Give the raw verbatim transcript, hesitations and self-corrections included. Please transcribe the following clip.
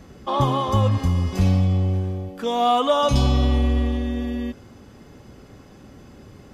Kalan